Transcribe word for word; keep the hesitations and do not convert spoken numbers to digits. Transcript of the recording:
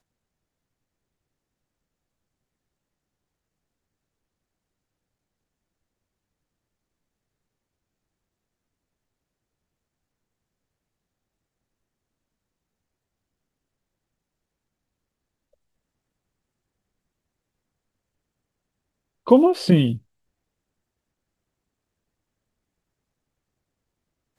Como assim?